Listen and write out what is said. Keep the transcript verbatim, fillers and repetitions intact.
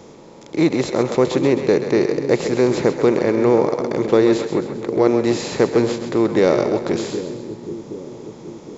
It is unfortunate that the accidents happen and no employers would want this happens to their workers.